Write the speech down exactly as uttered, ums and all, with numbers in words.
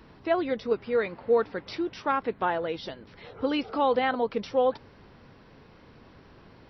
failure to appear in court for two traffic violations. Police called animal control